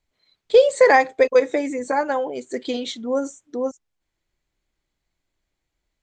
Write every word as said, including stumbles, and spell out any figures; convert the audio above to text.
Quem será que pegou e fez isso? Ah, não, isso aqui enche duas, duas